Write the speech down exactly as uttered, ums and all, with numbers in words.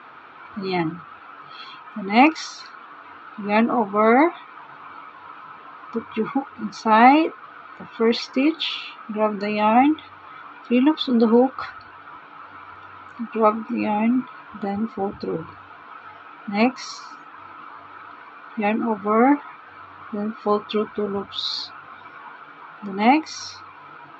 Ayan. The next, yarn over, put your hook inside the first stitch, grab the yarn, three loops on the hook, grab the yarn, then pull through. Next, yarn over, then pull through two loops. The next,